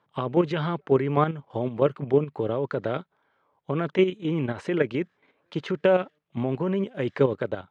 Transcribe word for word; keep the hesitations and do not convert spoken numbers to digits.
ᱟᱵᱚ ᱡᱟᱦᱟᱸ ᱯᱚᱨᱤᱢᱟᱱ ᱦᱳᱢᱣᱟᱨᱠ ᱵᱚᱱ ᱠᱚᱨᱟᱣ ᱟᱠᱟᱫᱟ ᱚᱱᱟᱛᱮ ᱤᱧ ᱱᱟᱥᱮ ᱞᱟᱹᱜᱤᱫ ᱠᱤᱪᱷᱩᱴᱟ ᱢᱚᱜᱚᱱᱤᱧ ᱟᱹᱭᱠᱟᱹᱣ ᱟᱠᱟᱫᱟ ᱾